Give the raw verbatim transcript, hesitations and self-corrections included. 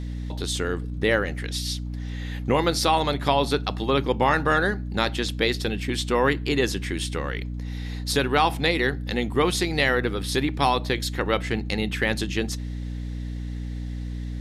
to serve their interests. Norman Solomon calls it a political barn burner, not just based on a true story, it is a true story. Said Ralph Nader, an engrossing narrative of city politics, corruption, and intransigence